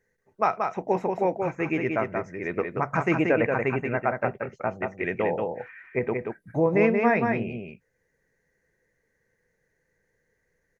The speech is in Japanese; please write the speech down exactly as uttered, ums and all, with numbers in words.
まあまあ、そこそこ稼げてたんですけれど、まあ、稼げたり稼げてなかったりとかしたんですけれど、えっと、ごねんまえに、